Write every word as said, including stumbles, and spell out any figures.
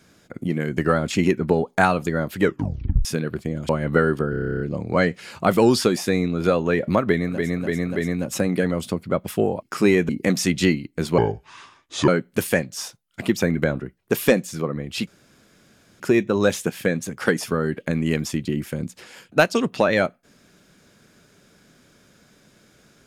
you know, the ground. She hit the ball out of the ground. Forget and everything else by a very, very long way. I've also seen Lizelle Lee. I might have been in, been in, been in, been in that same game I was talking about before. Clear the M C G as well. So the fence. I keep saying the boundary. The fence is what I mean. She cleared the Leicester fence at Crease Road and the M C G fence. That sort of play out